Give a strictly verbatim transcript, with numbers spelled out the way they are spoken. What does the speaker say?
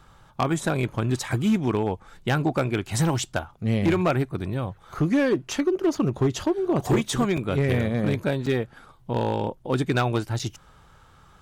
아베 수상이 먼저 자기 입으로 양국 관계를 개선하고 싶다. 예. 이런 말을 했거든요. 그게 최근 들어서는 거의 처음인 것 같아요. 거의 처음인 것 같아요. 예. 그러니까 이제 어, 어저께 나온 것을 다시